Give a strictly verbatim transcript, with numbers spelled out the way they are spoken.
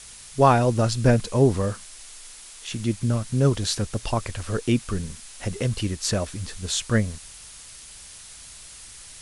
While thus bent over, she did not notice that the pocket of her apron had emptied itself into the spring.